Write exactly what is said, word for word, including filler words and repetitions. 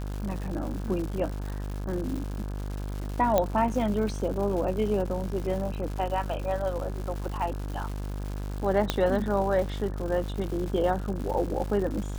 那可能不一定。嗯，但我发现就是写作逻辑这个东西真的是大家每个人的逻辑都不太一样。我在学的时候我也试图的去理解，要是我我会怎么写，